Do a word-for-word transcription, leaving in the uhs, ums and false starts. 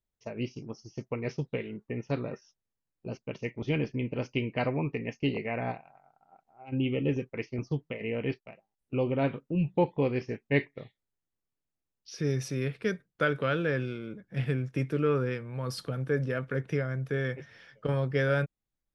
pesadísimos y se ponía súper intensas las, las persecuciones, mientras que en Carbon tenías que llegar a, a niveles de presión superiores para lograr un poco de ese efecto. Sí, sí, es que tal cual el, el título de Most Wanted ya prácticamente como quedó